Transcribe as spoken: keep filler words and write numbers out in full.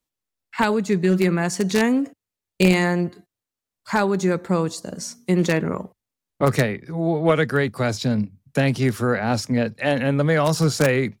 how would you build your messaging, and how would you approach this in general? Okay, what a great question. Thank you for asking it. And, and let me also say,